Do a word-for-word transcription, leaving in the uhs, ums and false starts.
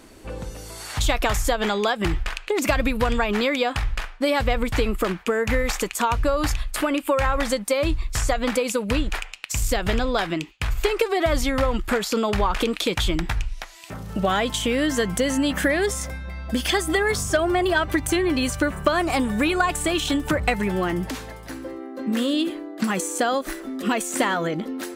Check out seven eleven. There's gotta be one right near ya. They have everything from burgers to tacos, twenty-four hours a day, seven days a week. seven eleven. Think of it as your own personal walk-in kitchen. Why choose a Disney cruise? Because there are so many opportunities for fun and relaxation for everyone. Me, myself, my salad.